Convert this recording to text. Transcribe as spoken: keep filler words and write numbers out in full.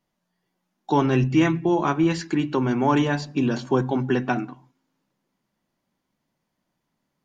Con el tiempo había escrito memorias y las fue completando.